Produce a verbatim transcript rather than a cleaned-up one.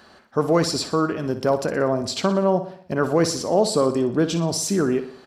Her voice is heard in the Delta Airlines terminal, and her voice is also the original Siri